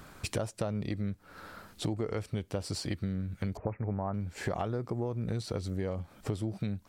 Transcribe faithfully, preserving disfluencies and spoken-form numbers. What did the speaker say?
Das dann eben so geöffnet, dass es eben ein Groschenroman für alle geworden ist. Also wir versuchen